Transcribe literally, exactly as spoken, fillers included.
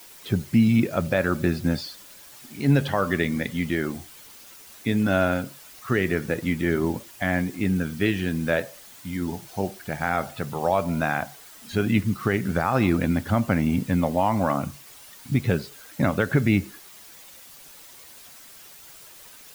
to be a better business in the targeting that you do, in the creative that you do, and in the vision that you hope to have to broaden that so that you can create value in the company in the long run? Because, you know, there could be